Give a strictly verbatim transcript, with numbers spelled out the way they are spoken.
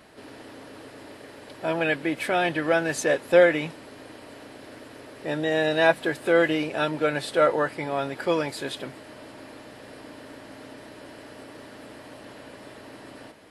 I'm going to be trying to run this at thirty, and then after thirty I'm going to start working on the cooling system.